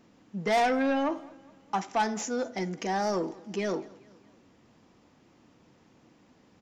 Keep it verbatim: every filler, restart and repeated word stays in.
Dario, Alfonso and Gail.